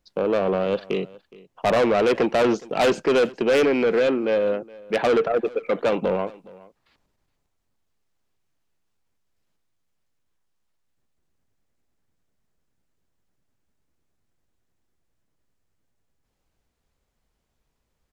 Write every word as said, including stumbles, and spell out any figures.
لا لا يا اخي، حرام عليك، انت عايز عايز كده تبين ان الريال آه، بيحاول يتعادل في الحكام طبعا.